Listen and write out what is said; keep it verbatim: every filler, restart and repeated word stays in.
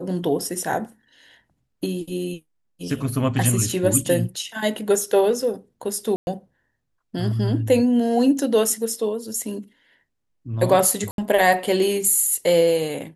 algum doce, sabe? E, Você e costuma pedir no assisti iFood? bastante. Ai, que gostoso. Costumo. Uhum. Ai, Tem muito doce gostoso, sim. Eu gosto de nossa. comprar aqueles. é,